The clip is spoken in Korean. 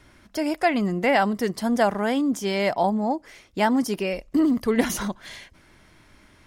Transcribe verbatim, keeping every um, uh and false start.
갑자기 헷갈리는데 아무튼 전자레인지에 어묵 야무지게 돌려서